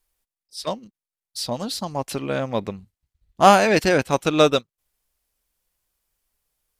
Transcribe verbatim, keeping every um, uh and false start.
San, sanırsam hatırlayamadım. Ha evet evet hatırladım.